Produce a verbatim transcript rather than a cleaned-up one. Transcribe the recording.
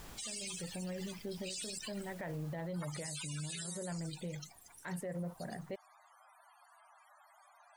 Exactamente, como dices, es una calidad en lo que hacen, ¿no? No solamente hacerlo por hacer.